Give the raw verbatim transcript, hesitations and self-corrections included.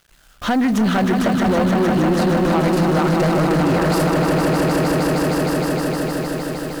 Hundreds and hundreds of global reviews of the products we rocked up over the years.